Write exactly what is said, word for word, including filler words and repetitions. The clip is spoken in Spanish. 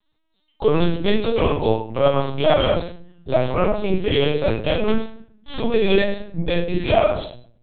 Con un viento rojo balanceadas, las ramas inferiores alternas, superiores verticiladas.